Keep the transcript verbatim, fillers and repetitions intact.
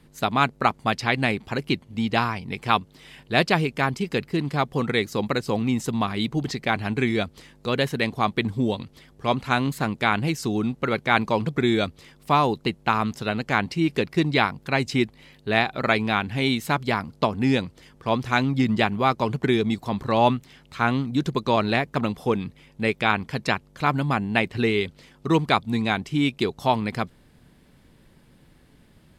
สามารถปรับมาใช้ในภารกิจนี้ได้นะครับและจากเหตุการณ์ที่เกิดขึ้นครับพลเรือเอกสมประสงค์นินสมัยผู้บัญชาการทหารเรือก็ได้แสดงความเป็นห่วงพร้อมทั้งสั่งการให้ศูนย์ปฏิบัติการกองทัพเรือเฝ้าติดตามสถานการณ์ที่เกิดขึ้นอย่างใกล้ชิดและรายงานให้ทราบอย่างต่อเนื่องพร้อมทั้งยืนยันว่ากองทัพเรือมีความพร้อมทั้งยุทโธปกรณ์และกำลังพลในการขจัดคราบน้ำมันในทะเลร่วมกับหน่วยงานที่เกี่ยวข้องนะครับ